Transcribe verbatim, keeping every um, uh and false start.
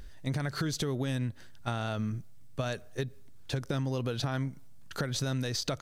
and kind of cruise to a win. Um, but it took them a little bit of time. Credit to them. They stuck